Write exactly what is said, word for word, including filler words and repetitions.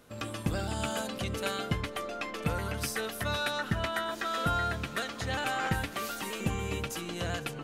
Tuhan kita bersefahaman menjadi titian